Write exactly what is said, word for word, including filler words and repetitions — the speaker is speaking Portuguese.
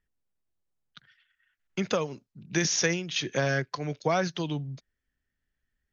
Então, Descent, é, como quase todo